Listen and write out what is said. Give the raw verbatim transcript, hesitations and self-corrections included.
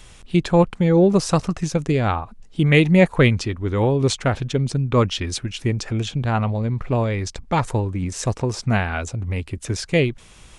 He taught me all the subtleties of the art. He made me acquainted with all the stratagems and dodges which the intelligent animal employs to baffle these subtle snares and make its escape.